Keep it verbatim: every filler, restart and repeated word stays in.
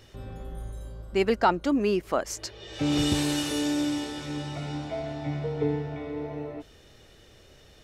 They will come to me first.